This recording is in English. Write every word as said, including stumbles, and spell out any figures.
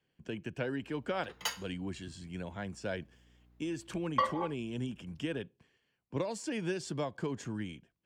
think that Tyreek Hill caught it, but he wishes, you know, hindsight is twenty twenty and he can get it. But I'll say this about Coach Reed.